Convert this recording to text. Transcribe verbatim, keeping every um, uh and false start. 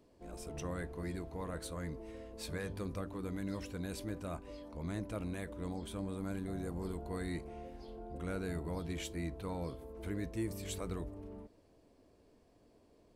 Ja sam čovjek koji ide u korak s ovim svetom, tako da meni uopšte ne smeta komentar neko, da mogu samo za mene ljudi da budu koji gledaju godište i to primitivci, šta drugo.